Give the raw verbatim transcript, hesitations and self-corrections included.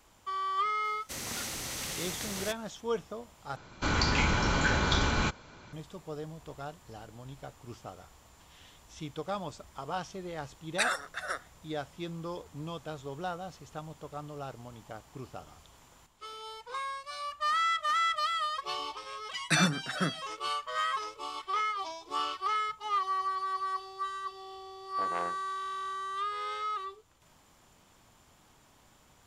Es un gran esfuerzo. Con esto podemos tocar la armónica cruzada. Si tocamos a base de aspirar y haciendo notas dobladas, estamos tocando la armónica cruzada.